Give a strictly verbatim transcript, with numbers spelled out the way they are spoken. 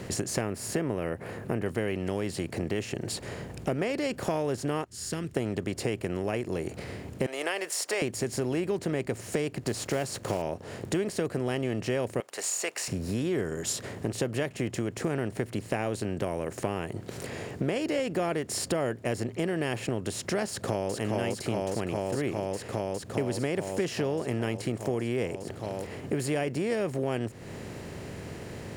that sound similar under very noisy conditions. A Mayday call is not something to be taken lightly. In the United States, it's illegal to make a fake distress call. Doing so can land you in jail for up to six years and subject you to a two hundred fifty thousand dollar fine. Mayday got its start as an international distress call in nineteen twenty-three. It was made official in nineteen forty-eight. It was the idea of one